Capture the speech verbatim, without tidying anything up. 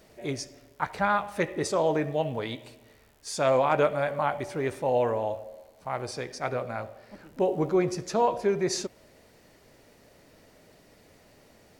is I can't fit this all in one week, so I don't know, it might be three or four or five or six, I don't know. But we're going to talk through this